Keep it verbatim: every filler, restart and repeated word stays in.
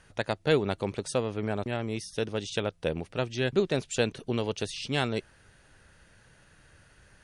Taka pełna, kompleksowa wymiana miała miejsce dwadzieścia lat temu. Wprawdzie był ten sprzęt unowocześniany.